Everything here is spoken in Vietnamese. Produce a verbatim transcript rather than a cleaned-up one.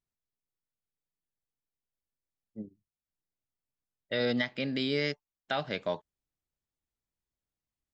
Ừ. Ờ, nhắc indie tao thấy có